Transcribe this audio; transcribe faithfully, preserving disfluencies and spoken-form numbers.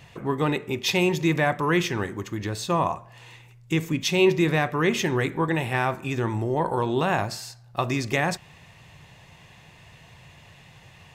We're going to change the evaporation rate, which we just saw. If we change the evaporation rate, we're going to have either more or less of these gas